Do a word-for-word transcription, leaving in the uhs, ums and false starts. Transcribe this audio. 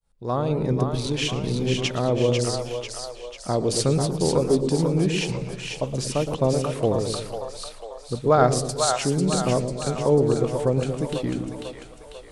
Lying in the position in which I was, I was sensible of a diminution of the cyclonic force. The blast streamed up and over the front of the cube.